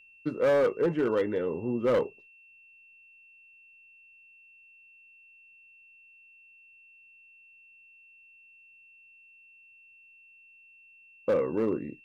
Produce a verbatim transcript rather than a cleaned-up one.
is uh, injured right now. Who's out? Oh, really?